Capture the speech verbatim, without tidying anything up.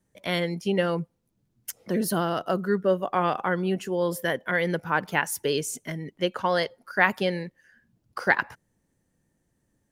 And, you know, there's a, a group of our, our mutuals that are in the podcast space, and they call it Kraken crap.